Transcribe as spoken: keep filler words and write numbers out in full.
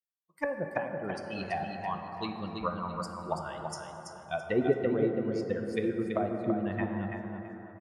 What kind of effect does he have on Cleveland Browns lines? Uh, they get the Ravens, they're favored by two and a half.